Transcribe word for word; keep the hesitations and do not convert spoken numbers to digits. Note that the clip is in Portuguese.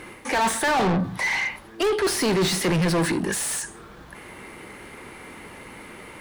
que elas são impossíveis de serem resolvidas.